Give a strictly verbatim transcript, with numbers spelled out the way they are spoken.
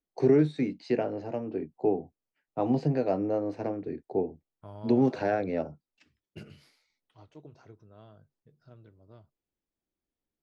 '그럴 수 있지.'라는 사람도 있고 아무 생각 안 나는 사람도 있고 너무 아. 다양해요. 아 쪼끔 다르구나 예 사람들마다.